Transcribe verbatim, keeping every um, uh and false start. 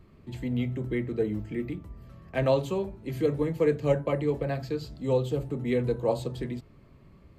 which we need to pay to the utility. And also, if you are going for a third party open access, you also have to bear the cross subsidies.